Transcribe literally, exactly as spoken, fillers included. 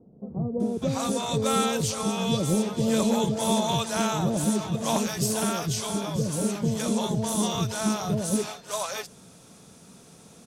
هوا بد شد یه هم آدم راهش سد شد یه هم آدم راهش